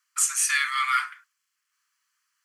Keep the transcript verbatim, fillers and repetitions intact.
acessível, né?